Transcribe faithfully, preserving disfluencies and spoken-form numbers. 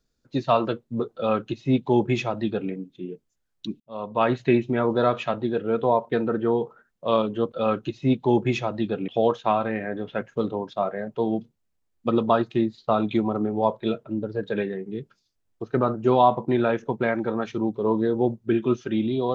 पच्चीस साल तक ब- अ, किसी को भी शादी कर लेनी चाहिए। बाईस तेईस में अगर आप शादी कर रहे हो तो आपके अंदर जो अ, जो अ, किसी को भी शादी कर ले थॉट्स आ रहे हैं, जो सेक्सुअल थॉट्स आ रहे हैं, तो वो मतलब बाईस तेईस साल की उम्र में वो आपके अंदर से चले जाएंगे। उसके बाद जो आप अपनी लाइफ को प्लान करना शुरू करोगे वो बिल्कुल फ्रीली और